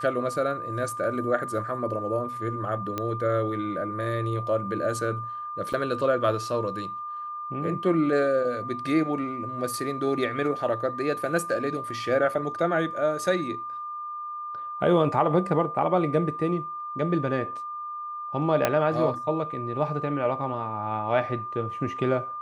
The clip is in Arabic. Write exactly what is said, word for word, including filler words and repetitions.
خلوا مثلا الناس تقلد واحد زي محمد رمضان في فيلم عبده موتة والألماني وقلب الأسد، الأفلام اللي طلعت بعد الثورة دي. مم. انتوا اللي بتجيبوا الممثلين دول يعملوا الحركات ديت، فالناس تقلدهم في الشارع، فالمجتمع يبقى سيء. ايوه، انت على فكره برضه تعالى بقى للجنب التاني، جنب البنات. هما الاعلام عايز اه. يوصل لك ان الواحده تعمل علاقه مع واحد مفيش مشكله،